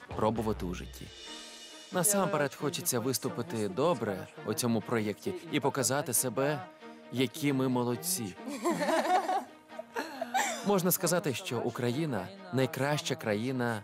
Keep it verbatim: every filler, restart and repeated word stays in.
пробувати у житті. Насамперед хочеться виступити добре у цьому проєкті і показати себе, які ми молодці. Можна сказати, що Україна – найкраща країна